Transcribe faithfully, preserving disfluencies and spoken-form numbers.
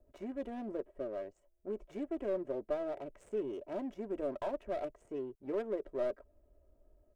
Juvederm Lip Fillers. With Juvederm Volbara X C and Juvederm Ultra X C, your lip look